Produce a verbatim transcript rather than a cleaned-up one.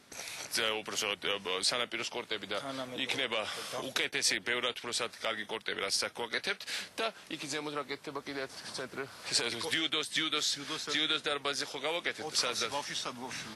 უბრალოდ სანაპიროს კორტები და იქნება უკეთესი, ბევრად უბრალოდ კარგი კორტები, რაც საკვაკეთებთ და იქ ზემოთ რა გეთება კიდე ცენტრი, ძიუდოს ძიუდოს ძიუდოს დარბაზი ხო გავაკეთეთ სადაც